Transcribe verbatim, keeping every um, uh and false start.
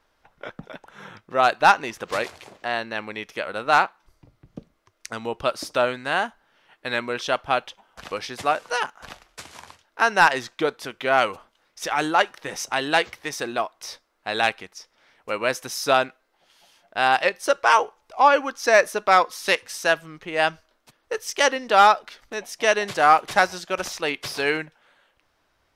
Right, that needs to break. And then we need to get rid of that. And we'll put stone there. And then we shall put bushes like that. And that is good to go. See, I like this. I like this a lot. I like it. Wait, where's the sun? Uh, it's about, I would say it's about six, seven p m It's getting dark. It's getting dark. Taz has got to sleep soon.